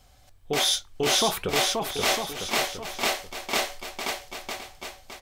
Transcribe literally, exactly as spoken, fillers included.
or, or softer, or softer, or softer, or softer.